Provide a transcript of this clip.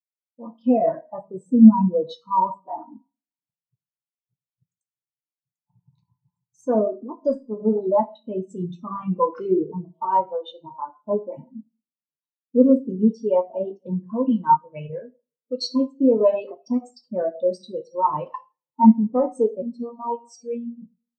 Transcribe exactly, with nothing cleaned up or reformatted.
or care, as the sign language calls them. So what does the little left-facing triangle do in the five version of our program? It is the U T F eight encoding operator, which takes the array of text characters to its right and converts it into a byte string